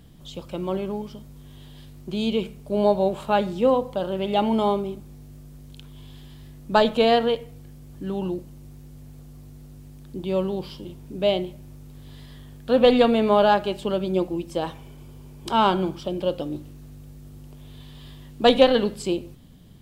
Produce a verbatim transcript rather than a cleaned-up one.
si és que és molt il·luso, dire come ho fare io per rivegliare un nome. Vai che Lulu, Dio Luci, bene. Riveglio memoria che sulla vigno cuizza. Ah no, c'è entrato me. Vai che Luzzi.